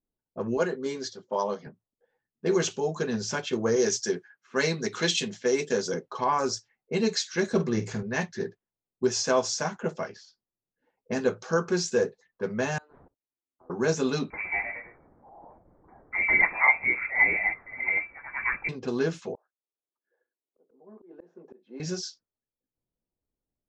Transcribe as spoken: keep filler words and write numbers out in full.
of what it means to follow him. They were spoken in such a way as to frame the Christian faith as a cause inextricably connected with self-sacrifice and a purpose that demands a resolute to live for. But the more we listen to Jesus,